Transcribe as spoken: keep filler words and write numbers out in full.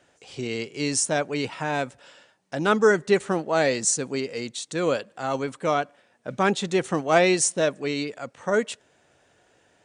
here is that we have a number of different ways that we each do it. Uh, we've got a bunch of different ways that we approach